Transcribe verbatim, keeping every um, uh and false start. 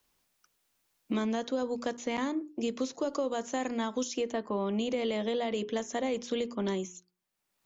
Mandatua bukatzean, Gipuzkoako Batzar Nagusietako nire legelari plazara itzuliko naiz.